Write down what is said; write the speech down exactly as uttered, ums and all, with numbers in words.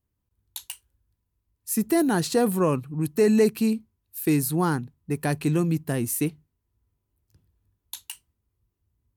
Site na Chevron rute Lekki Phase one dịka kilomita ise.